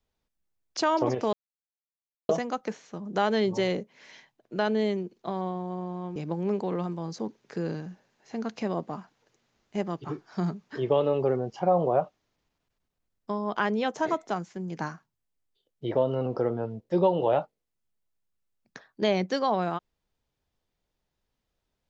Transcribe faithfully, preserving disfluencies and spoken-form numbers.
처음부터 정했어? 생각했어. 나는 어, 이제 나는 어 예, 먹는 걸로 한번 소, 그 생각해봐봐. 해봐봐. 이, 이거는 그러면 차가운 거야? 어 아니요, 차갑지 않습니다. 이거는 그러면 뜨거운 거야? 네, 뜨거워요.